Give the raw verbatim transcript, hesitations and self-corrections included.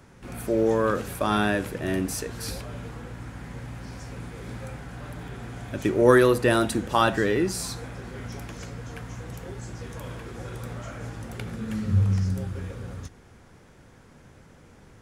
four, five, and six. At the Orioles down to Padres.